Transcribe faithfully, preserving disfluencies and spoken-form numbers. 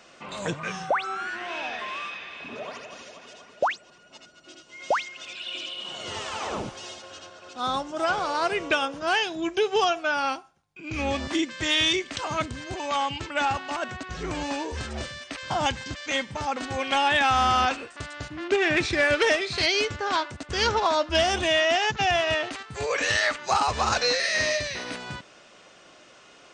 আমরা আর ডাঙায় উঠব না, নদীতেই থাকবো আমরা বাচ্চু, হাঁটতে পারবো না আর। ভেসে ভেসেই থাকতে হবে রে। ওরে বাবা রে।